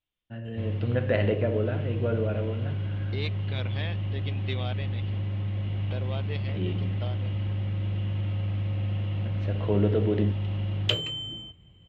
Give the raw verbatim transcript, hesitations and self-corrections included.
अरे तुमने पहले क्या बोला, एक बार दोबारा बोलना। एक घर है लेकिन दीवारें नहीं, दरवाजे हैं ठीक लेकिन है। ताले नहीं। अच्छा खोलो तो पूरी